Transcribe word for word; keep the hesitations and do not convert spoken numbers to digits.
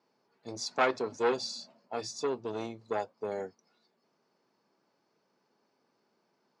In spite of this, I still believe that there